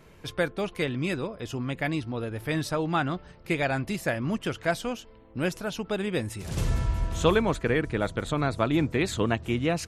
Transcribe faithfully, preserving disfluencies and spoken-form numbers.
Expertos que el miedo es un mecanismo de defensa humano que garantiza en muchos casos nuestra supervivencia. Solemos creer que las personas valientes son aquellas